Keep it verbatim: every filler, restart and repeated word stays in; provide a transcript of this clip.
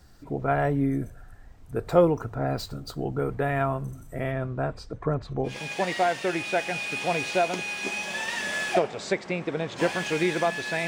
Equal value, the total capacitance will go down, and that's the principle. From twenty-five, thirty seconds to twenty-seven, so it's a sixteenth of an inch difference. Are these about the same?